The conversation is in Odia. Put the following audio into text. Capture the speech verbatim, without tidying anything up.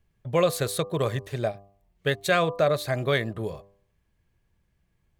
କେବଳ ଶେଷକୁ ରହିଥିଲା, ପେଚା ଓ ତା'ର ସାଙ୍ଗ ଏଣ୍ଡୁଅ ।